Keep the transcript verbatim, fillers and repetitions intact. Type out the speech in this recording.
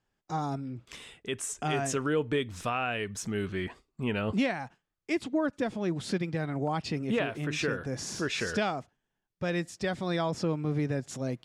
Um, it's it's uh, a real big vibes movie, you know? Yeah. It's worth definitely sitting down and watching if yeah, you're into for sure. this for sure. stuff. But it's definitely also a movie that's like,